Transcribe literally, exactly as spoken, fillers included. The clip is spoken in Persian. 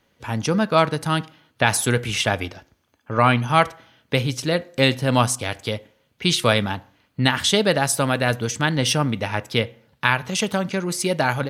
پنجم گارد تانک دستور پیشروی داد. راینهارت به هیتلر التماس کرد که پیشوای من، نقشه به دست آمده از دشمن نشان می‌دهد که ارتش تانک روسیه در حال